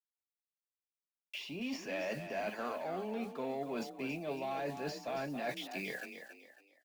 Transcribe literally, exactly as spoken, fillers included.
She said that her only goal was being alive this time next year.